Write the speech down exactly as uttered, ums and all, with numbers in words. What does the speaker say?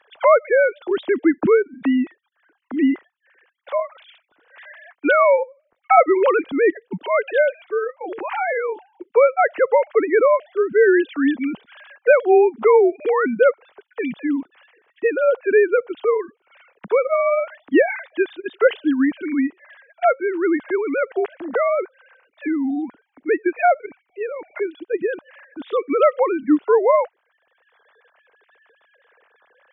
podcast, or simply put, these meat talks. Now, I've been wanting to make a podcast for a while, but I kept on putting it off for various reasons that we'll go more in depth into in uh, today's episode. But uh, yeah, just especially recently, I've been really feeling that pull from God to make this happen, you know, because again, it's something that I've wanted to do for a while.